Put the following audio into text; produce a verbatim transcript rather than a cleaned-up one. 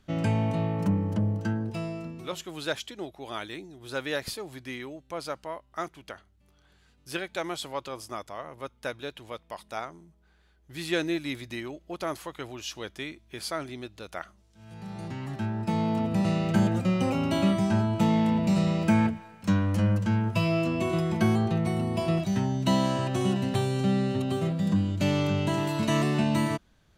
Lorsque vous achetez nos cours en ligne, vous avez accès aux vidéos pas à pas en tout temps. Directement sur votre ordinateur, votre tablette ou votre portable, visionnez les vidéos autant de fois que vous le souhaitez et sans limite de temps.